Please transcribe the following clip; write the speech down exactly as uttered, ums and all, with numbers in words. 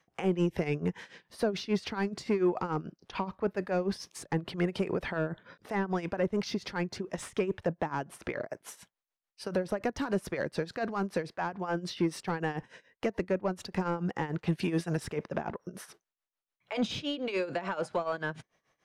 anything. So she's trying to um, talk with the ghosts and communicate with her family, but I think she's trying to escape the bad spirits. So there's like a ton of spirits. There's good ones, there's bad ones. She's trying to get the good ones to come and confuse and escape the bad ones. And she knew the house well enough